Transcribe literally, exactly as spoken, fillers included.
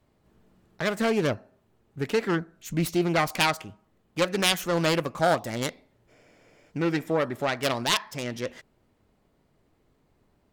I gotta tell you, though, the kicker should be Stephen Gostkowski. Give the Nashville native a call, dang it. Moving forward, before I get on that tangent,